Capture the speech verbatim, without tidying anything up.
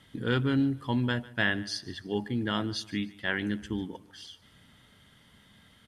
Urban Combat Pants is walking down the street carrying a toolbox.